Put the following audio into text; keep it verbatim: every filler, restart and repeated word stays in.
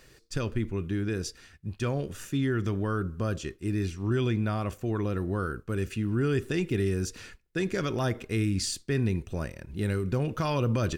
tell people to do this. Don't fear the word budget. It is really not a four-letter word. But if you really think it is, think of it like a spending plan. You know, don't call it a budget.